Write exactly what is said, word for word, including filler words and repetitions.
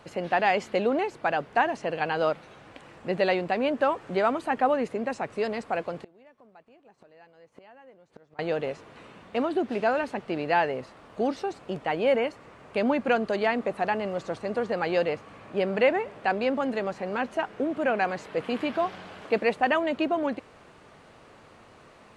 Presentará este lunes para optar a ser ganador. Desde el Ayuntamiento llevamos a cabo distintas acciones para contribuir a combatir la soledad no deseada de nuestros mayores. Hemos duplicado las actividades, cursos y talleres que muy pronto ya empezarán en nuestros centros de mayores y en breve también pondremos en marcha un programa específico que prestará un equipo multi